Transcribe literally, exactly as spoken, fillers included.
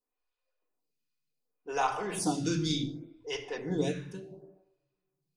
La rue Saint-Denis était muette.